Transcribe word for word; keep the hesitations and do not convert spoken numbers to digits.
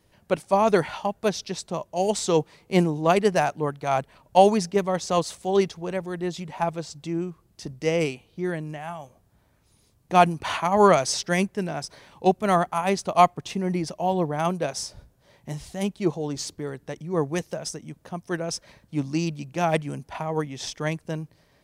But Father, help us just to also, in light of that, Lord God, always give ourselves fully to whatever it is you'd have us do today, here and now. God, empower us, strengthen us, open our eyes to opportunities all around us. And thank you, Holy Spirit, that you are with us, that you comfort us, you lead, you guide, you empower, you strengthen.